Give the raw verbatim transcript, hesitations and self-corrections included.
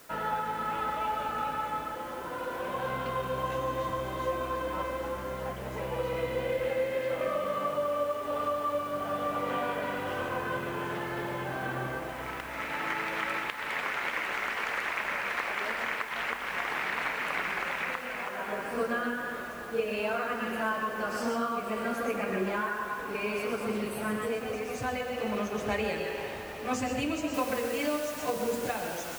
Que ha organizado la zona que es el nostre Carmellá, que es José Luis Sánchez, que sale como nos gustaría. Nos sentimos incomprendidos o frustrados.